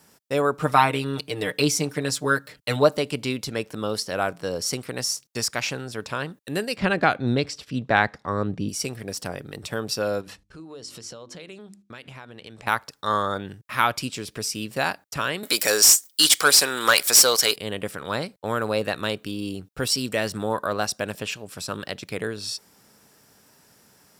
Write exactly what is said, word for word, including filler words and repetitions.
they were providing in their asynchronous work and what they could do to make the most out of the synchronous discussions or time. And then they kind of got mixed feedback on the synchronous time in terms of who was facilitating might have an impact on how teachers perceive that time, because each person might facilitate in a different way, or in a way that might be perceived as more or less beneficial for some educators.